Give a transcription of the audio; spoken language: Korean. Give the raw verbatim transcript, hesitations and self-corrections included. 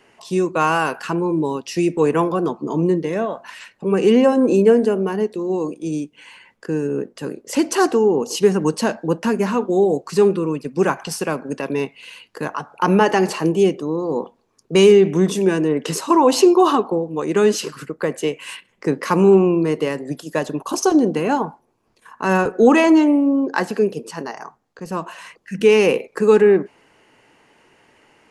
기후가 가뭄 뭐 주의보 이런 건 없 없는데요. 정말 일 년, 이 년 전만 해도 이 그 저기 세차도 집에서 못 차 못 하게 하고 그 정도로 이제 물 아껴 쓰라고 그다음에 그 앞 앞마당 잔디에도 매일 물 주면은 이렇게 서로 신고하고 뭐 이런 식으로까지 그 가뭄에 대한 위기가 좀 컸었는데요. 아 올해는 아직은 괜찮아요. 그래서 그게 그거를